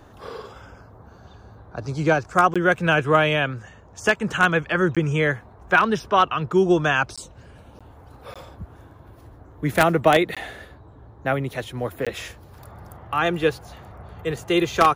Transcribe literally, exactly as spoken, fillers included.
I think you guys probably recognize where I am. Second time I've ever been here. Found this spot on Google Maps. We found a bite. Now we need to catch some more fish. I am just in a state of shock